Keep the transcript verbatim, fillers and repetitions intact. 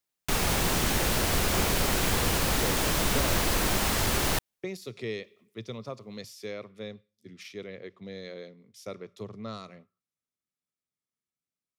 Penso che avete notato come serve riuscire e come, ehm, serve tornare